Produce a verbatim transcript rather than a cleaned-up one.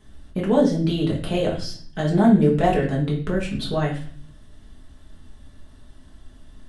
It was indeed a chaos, as none knew better than did Bertram's wife.